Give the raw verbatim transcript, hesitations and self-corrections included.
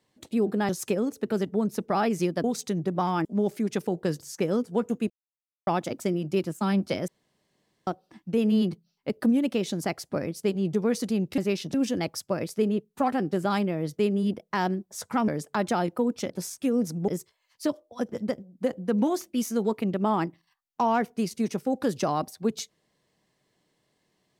the organizer skills, because it won't surprise you that most in demand, more future-focused skills. What do people projects? They need data scientists. Uh, they need uh, communications experts. They need diversity inclusion experts. They need product designers. They need um, scrummers, agile coaches, the skills. So the, the, the most pieces of work in demand are these future-focused jobs, which